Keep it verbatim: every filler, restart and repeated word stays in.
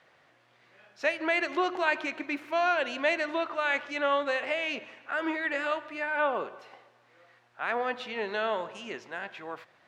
Satan made it look like it could be fun. He made it look like, you know, that, hey, I'm here to help you out. I want you to know he is not your friend.